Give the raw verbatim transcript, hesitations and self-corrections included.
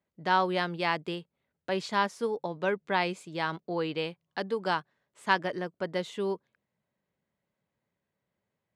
ꯗꯥꯎ ꯌꯥꯝ ꯌꯥꯗꯦ, ꯄꯩꯁꯥꯁꯨ ꯑꯣꯕꯔ ꯄ꯭ꯔꯥꯏꯁ ꯌꯥꯝ ꯑꯣꯏꯔꯦ, ꯑꯗꯨꯒ ꯁꯥꯒꯠꯂꯛꯄꯗꯁꯨ